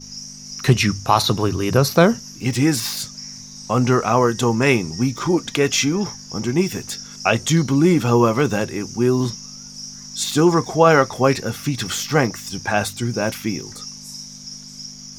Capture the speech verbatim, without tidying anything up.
Could you possibly lead us there? It is under our domain. We could get you underneath it. I do believe, however, that it will still require quite a feat of strength to pass through that field.